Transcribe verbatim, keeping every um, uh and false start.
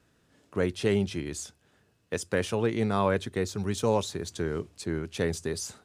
great changes, especially in our education resources to, to change this